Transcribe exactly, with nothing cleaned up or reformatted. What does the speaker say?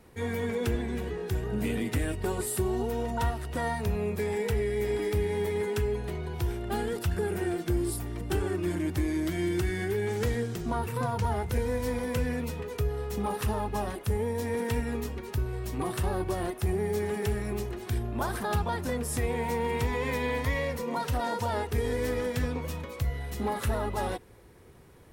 Birge tosum aktangdı, ötkürübüz ömürdü. Mahabatım, mahabatım, mahabatım, mahabatım sen, mahabatım, mahabatım.